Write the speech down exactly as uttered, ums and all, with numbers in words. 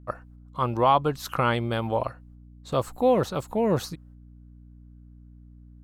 on Robert's crime memoir. So of course, of course,